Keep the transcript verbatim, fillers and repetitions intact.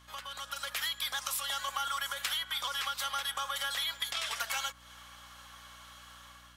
sognando maluri per creepy, ora mangia mari pa' limpi.